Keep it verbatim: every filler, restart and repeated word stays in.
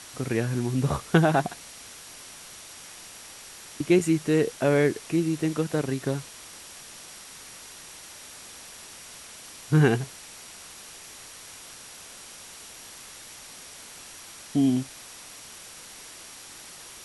corridas del mundo. ¿Y qué hiciste? A ver, ¿qué hiciste en Costa Rica? Mm.